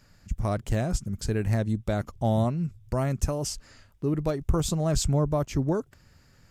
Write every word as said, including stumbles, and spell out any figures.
podcast. I'm excited to have you back on. Brian, tell us a little bit about your personal life, some more about your work.